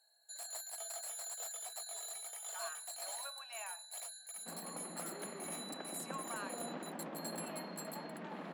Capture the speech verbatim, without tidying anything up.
Tá, é homem ou mulher? Esse é o Mário.